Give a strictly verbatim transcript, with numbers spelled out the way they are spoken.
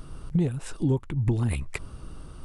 Smith looked blank.